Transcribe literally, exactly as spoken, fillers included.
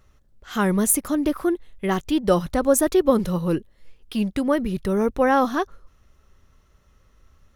ফাৰ্মাচীখন দেখোন ৰাতি দহটা বজাতেই বন্ধ হ'ল কিন্তু মই ভিতৰৰ পৰা অহা